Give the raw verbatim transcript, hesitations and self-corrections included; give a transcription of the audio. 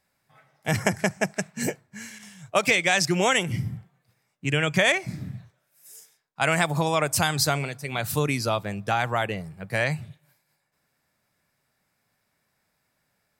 Okay, guys, good morning. You doing okay? I don't have a whole lot of time, so I'm going to take my footies off and dive right in, okay?